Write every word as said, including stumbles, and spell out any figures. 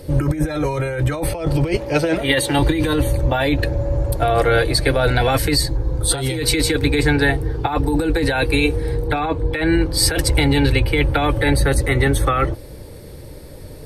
डुबीज़ल और job for Dubai, ऐसा है ना? यस, नौकरी गल्फ, बाइट और इसके बाद नवाफिस, काफी अच्छी अच्छी एप्लीकेशंस हैं। आप गूगल पे जाके टॉप टेन सर्च इंजन लिखिए, top ten search engine for